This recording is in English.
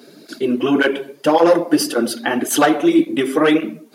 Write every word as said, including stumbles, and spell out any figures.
included taller pistons and slightly differing